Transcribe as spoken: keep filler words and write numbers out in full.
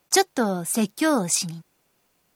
ちょっと説教をしに。